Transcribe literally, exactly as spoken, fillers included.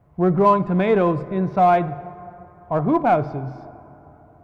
We're growing tomatoes inside our hoop houses.